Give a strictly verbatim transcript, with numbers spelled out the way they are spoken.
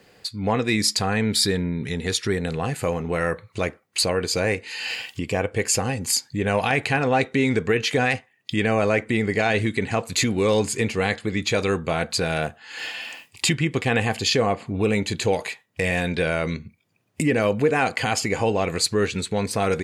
It's one of these times in, in history and in life, Owen, where, like, sorry to say, you got to pick sides. You know, I kind of like being the bridge guy. You know, I like being the guy who can help the two worlds interact with each other. But uh, two people kind of have to show up willing to talk and, um, you know, without casting a whole lot of aspersions one side or the